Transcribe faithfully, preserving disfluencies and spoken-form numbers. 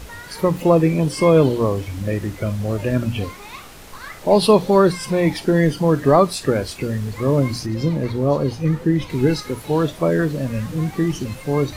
From flooding and soil erosion may become more damaging. Also, forests may experience more drought stress during the growing season, as well as increased risk of forest fires and an increase in forest